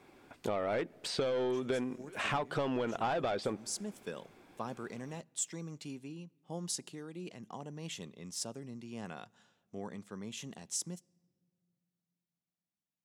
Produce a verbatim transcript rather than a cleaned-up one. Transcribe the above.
All right. So then how come when I buy some... Smithville. Fiber internet, streaming T V, home security, and automation in southern Indiana. More information at Smith...